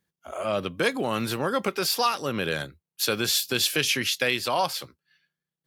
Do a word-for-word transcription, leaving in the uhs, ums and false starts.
uh, the big ones, and we're going to put the slot limit in. So this, this fishery stays awesome.